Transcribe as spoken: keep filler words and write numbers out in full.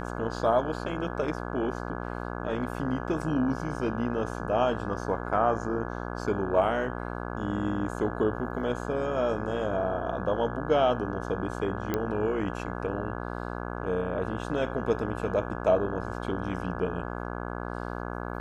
descansar, você ainda está exposto a infinitas luzes ali na cidade, na sua casa, celular, e seu corpo começa, né, a dar uma bugada, não saber se é dia ou noite. Então é, a gente não é completamente adaptado ao nosso estilo de vida, né?